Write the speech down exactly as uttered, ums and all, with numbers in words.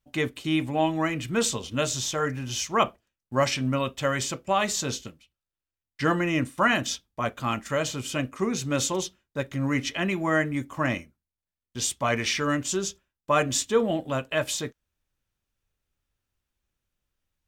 give Kyiv long-range missiles necessary to disrupt Russian military supply systems. Germany and France, by contrast, have sent cruise missiles that can reach anywhere in Ukraine. Despite assurances, Biden still won't let F sixteen